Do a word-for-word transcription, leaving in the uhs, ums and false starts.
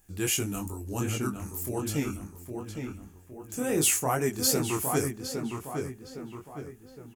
Edition number one hundred fourteen. Today is Friday, December fifth.